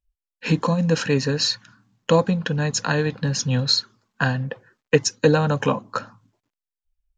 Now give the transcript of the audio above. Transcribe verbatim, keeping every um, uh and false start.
He coined the phrases "topping tonight's eyewitness news" and "it's eleven o'clock".